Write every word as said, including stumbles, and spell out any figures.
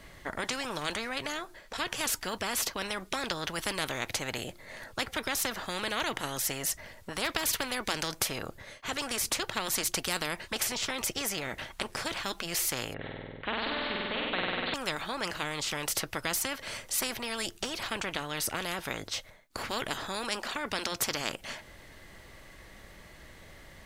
or doing laundry right now, podcasts go best when they're bundled with another activity. Like Progressive home and auto policies, they're best when they're bundled too. Having these two policies together makes insurance easier and could help you save. By their home and car insurance to Progressive, save nearly eight hundred dollars on average. Quote a home and car bundle today.